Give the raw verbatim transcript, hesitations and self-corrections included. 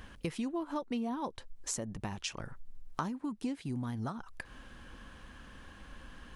"If you will help me out," said the bachelor, "I will give you my luck."